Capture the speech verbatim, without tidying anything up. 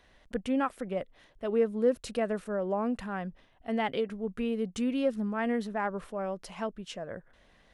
But do not forget that we have lived together for a long time, and that it will be the duty of the miners of Aberfoyle to help each other.